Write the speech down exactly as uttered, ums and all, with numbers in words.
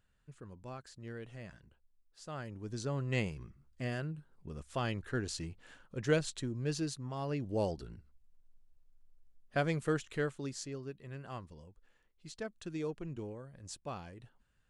from a box near at hand, signed with his own name, and, with a fine courtesy, addressed to Missus Molly Walden. Having first carefully sealed it in an envelope, he stepped to the open door and spied,